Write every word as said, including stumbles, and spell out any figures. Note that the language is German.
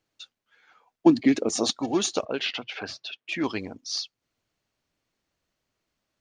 und gilt als das größte Altstadtfest Thüringens.